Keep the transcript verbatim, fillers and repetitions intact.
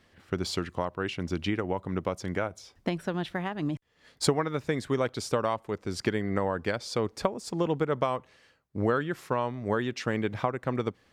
for this surgical operations. Ajita, welcome to Butts and Guts. Thanks so much for having me. So one of the things we like to start off with is getting to know our guests. So tell us a little bit about where you're from, where you trained, and how to come to the